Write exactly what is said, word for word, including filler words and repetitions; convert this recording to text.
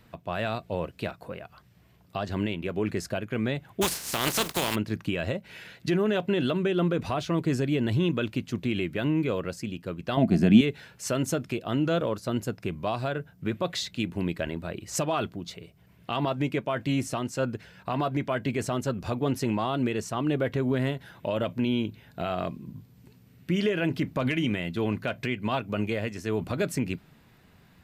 पाया और क्या खोया। आज हमने इंडिया बोल के इस कार्यक्रम में उस सांसद को आमंत्रित किया है जिन्होंने अपने लंबे लंबे भाषणों के जरिए नहीं बल्कि चुटीले व्यंग्य और रसीली कविताओं के जरिए संसद के अंदर और संसद के बाहर विपक्ष की भूमिका निभाई, सवाल पूछे। आम आदमी के पार्टी सांसद आम आदमी पार्टी के सांसद भगवंत सिंह मान मेरे सामने बैठे हुए हैं और अपनी आ, पीले रंग की पगड़ी में जो उनका ट्रेडमार्क बन गया है, जिसे वो भगत सिंह की